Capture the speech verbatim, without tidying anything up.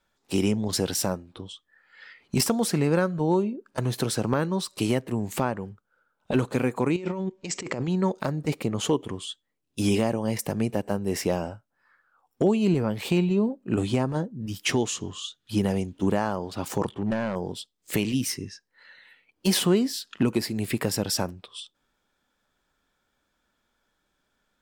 queremos ser santos. Y estamos celebrando hoy a nuestros hermanos que ya triunfaron, a los que recorrieron este camino antes que nosotros y llegaron a esta meta tan deseada. Hoy el Evangelio los llama dichosos, bienaventurados, afortunados, felices. Eso es lo que significa ser santos.